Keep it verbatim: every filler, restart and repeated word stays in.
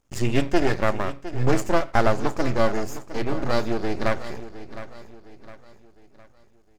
El siguiente diagrama muestra a las localidades en un radio de Granger.